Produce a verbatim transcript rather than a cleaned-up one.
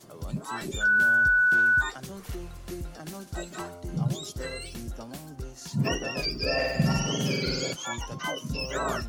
I want you to know, I know they, I know they, I won't stop it, I won't miss, I won't miss, I won't miss, I won't miss,